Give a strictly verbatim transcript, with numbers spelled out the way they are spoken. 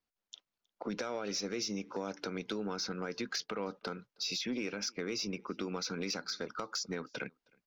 Kui tavalise vesinikuaatomi tuumas on vaid üks prooton, siis üliraske vesiniku tuumas on lisaks veel kaks neutroni.